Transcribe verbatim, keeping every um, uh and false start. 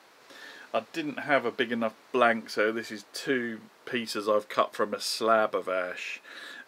I didn't have a big enough blank, so this is two pieces I've cut from a slab of ash.